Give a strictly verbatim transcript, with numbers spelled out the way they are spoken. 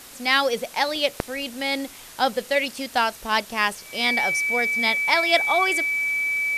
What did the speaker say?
Now is Elliot Friedman of the thirty-two Thoughts podcast and of Sportsnet. Elliot, always a